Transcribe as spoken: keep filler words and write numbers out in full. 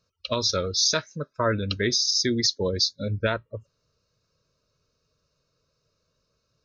Also, Seth MacFarlane based Stewie's voice on that of